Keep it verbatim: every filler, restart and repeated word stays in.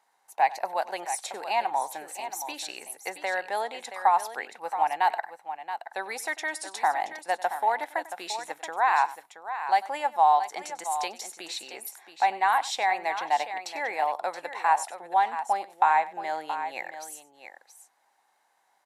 aspect of what links two animals in the same species is their ability to crossbreed with one another. The researchers determined that the four different species of giraffe likely evolved into distinct species by not sharing their genetic material over the past one point five million years.